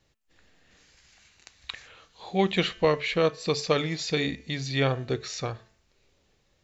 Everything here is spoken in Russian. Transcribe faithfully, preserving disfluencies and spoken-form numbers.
хочешь пообщаться с алисой из яндекса